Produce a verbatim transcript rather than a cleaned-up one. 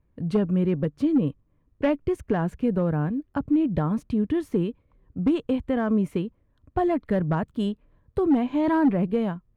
جب میرے بچے نے پریکٹس کلاس کے دوران اپنے ڈانس ٹیوٹر سے بے احترامی سے پلٹ کر بات کی تو میں حیران رہ گیا۔